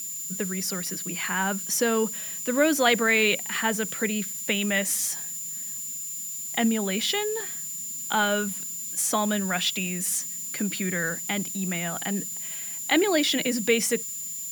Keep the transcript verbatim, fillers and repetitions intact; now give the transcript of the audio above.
the resources we have. So the Rose Library has a pretty famous emulation of Salman Rushdie's computer and email. And emulation is basic.